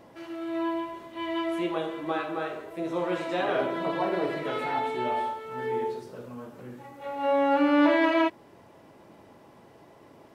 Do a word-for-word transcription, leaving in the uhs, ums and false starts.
See, my, my, my thing's already down. Yeah. Why do I think I can't do that? Maybe it's just, I don't know.